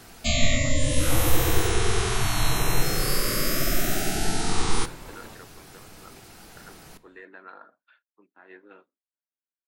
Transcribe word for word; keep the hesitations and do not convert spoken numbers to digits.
دلوقتي ربنا زي ما إحنا الكلية اللي أنا كنت عايزها.